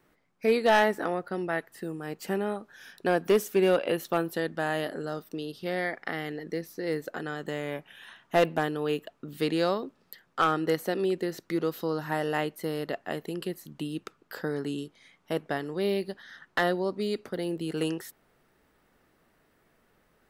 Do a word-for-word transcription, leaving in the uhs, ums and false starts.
Hey you guys, and welcome back to my channel. Now this video is sponsored by Love Me Hair, and this is another headband wig video. Um they sent me this beautiful highlighted, I think it's deep curly headband wig. I will be putting the links